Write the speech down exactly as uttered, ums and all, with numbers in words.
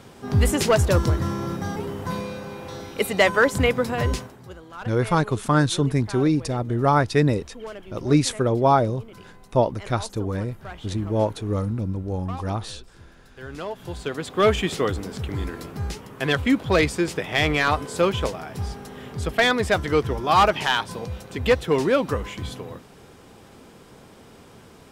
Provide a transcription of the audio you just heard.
This is West Oakland. It's a diverse neighborhood with a lot of... Now, if I could find something to eat, I'd be right in it, at least for a while, thought the castaway as he walked around on the warm grass. There are no full-service grocery stores in this community, and there are few places to hang out and socialize. So families have to go through a lot of hassle to get to a real grocery store.